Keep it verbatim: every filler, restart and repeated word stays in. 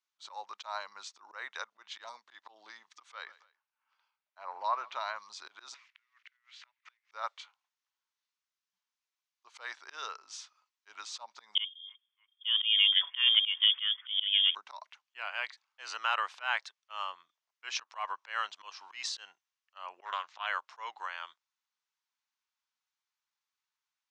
all the time is the rate at which young people leave the faith. And a lot of times it isn't due to something that the faith is. It is something we're taught. Yeah, as a matter of fact, um, Bishop Robert Barron's most recent uh, Word on Fire program